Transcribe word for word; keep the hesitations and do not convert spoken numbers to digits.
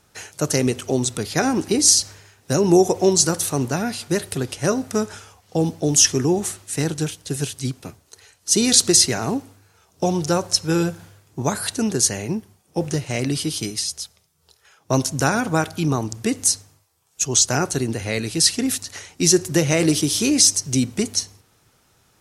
dat hij met ons begaan is, wel mogen ons dat vandaag werkelijk helpen om ons geloof verder te verdiepen. Zeer speciaal, omdat we wachtende zijn op de Heilige Geest. Want daar waar iemand bidt, zo staat er in de Heilige Schrift, is het de Heilige Geest die bidt.